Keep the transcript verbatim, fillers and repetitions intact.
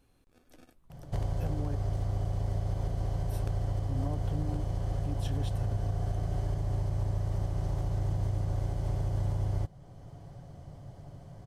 É muito monótono e desgastante.